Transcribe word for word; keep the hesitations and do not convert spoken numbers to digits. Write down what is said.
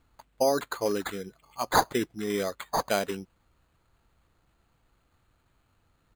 Bard College in upstate New York studying